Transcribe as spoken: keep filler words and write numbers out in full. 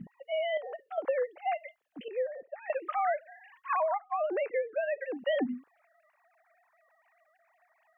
and other gadgets here inside of cars. How are automakers going to resist?